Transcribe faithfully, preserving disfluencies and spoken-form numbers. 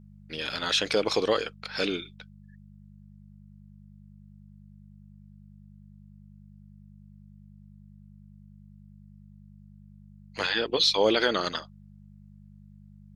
يعني انا عشان كده باخد رايك. هل ما هي بص، هو لا غنى عنها.